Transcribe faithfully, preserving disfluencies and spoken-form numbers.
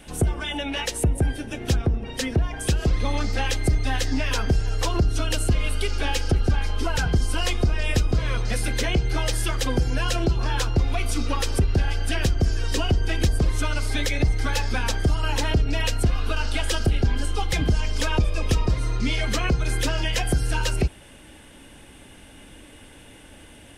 So random accents into the ground. Relax, going back to that now. All I'm trying to say is get back, get back, loud. I ain't playing around. It's a game called circle, and I don't know how. But wait, you up, get back down. Blood fingers still trying to figure this crap out. Thought I had it mad time, but I guess I didn't. This fucking black cloud still follows me around, but it's time to exercise.